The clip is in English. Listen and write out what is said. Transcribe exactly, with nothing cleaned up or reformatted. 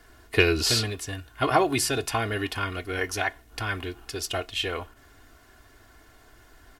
Cause ten minutes in. How, how about we set a time every time, like the exact time to, to start the show?